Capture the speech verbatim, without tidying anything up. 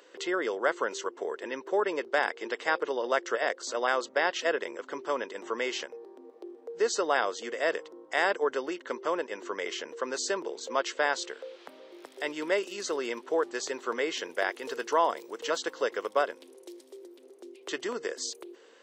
material reference report and importing it back into Capital Electra X allows batch editing of component information. This allows you to edit, add or delete component information from the symbols much faster. And you may easily import this information back into the drawing with just a click of a button. To do this,